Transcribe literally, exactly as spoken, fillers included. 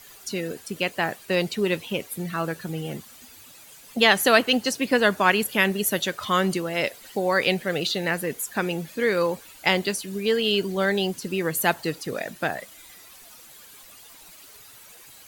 to to get that the intuitive hits and how they're coming in. Yeah, so I think just because our bodies can be such a conduit for information as it's coming through, and just really learning to be receptive to it. But